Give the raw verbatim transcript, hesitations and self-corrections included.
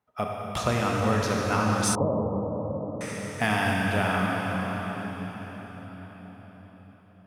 a play on words of Namaste. And um,